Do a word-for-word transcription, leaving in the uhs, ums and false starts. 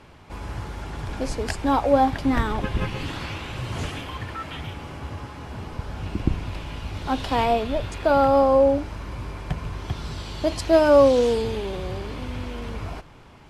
This is not working out. Okay, let's go. Let's go.